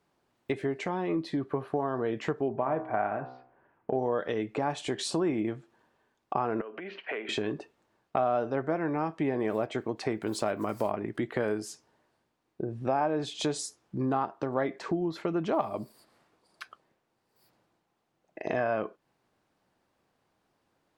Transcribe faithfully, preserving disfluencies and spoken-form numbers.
If you're trying to perform a triple bypass or a gastric sleeve on an obese patient, uh, there better not be any electrical tape inside my body, because that is just not the right tools for the job. Uh,